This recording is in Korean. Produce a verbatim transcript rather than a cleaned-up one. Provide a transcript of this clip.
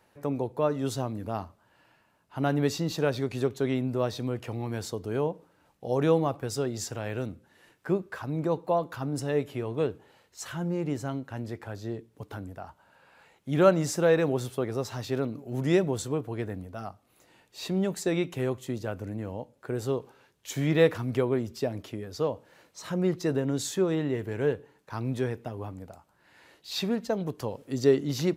했던 것과 유사합니다. 하나님의 신실하시고 기적적인 인도하심을 경험했어도요, 어려움 앞에서 이스라엘은 그 감격과 감사의 기억을 삼 일 이상 간직하지 못합니다. 이러한 이스라엘의 모습 속에서 사실은 우리의 모습을 보게 됩니다. 십육 세기 개혁주의자들은요, 그래서 주일의 감격을 잊지 않기 위해서 삼 일째 되는 수요일 예배를 강조했다고 합니다. 십일 장부터 이제 이십오